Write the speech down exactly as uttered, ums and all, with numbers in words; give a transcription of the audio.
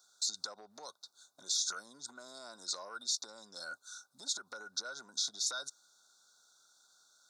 is double booked, and a strange man is already staying there. Against her better judgment, she decides